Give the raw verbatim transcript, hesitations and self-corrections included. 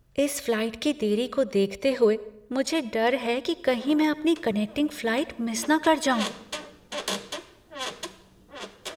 इस फ्लाइट की देरी को देखते हुए मुझे डर है कि कहीं मैं अपनी कनेक्टिंग फ्लाइट मिस ना कर जाऊँ।